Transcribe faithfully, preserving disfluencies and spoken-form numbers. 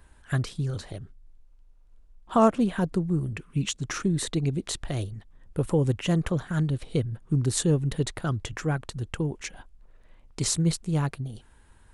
and healed him. Hardly had the wound reached the true sting of its pain before the gentle hand of him whom the servant had come to drag to the torture dismissed the agony